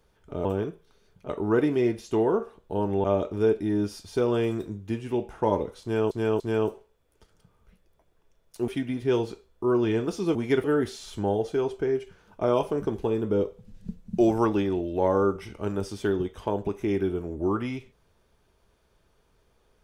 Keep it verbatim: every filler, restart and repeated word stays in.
online uh, ready-made store online uh, that is selling digital products. Now, now, now, a few details early in. This is a we get a very small sales page. I often complain about overly large, unnecessarily complicated and wordy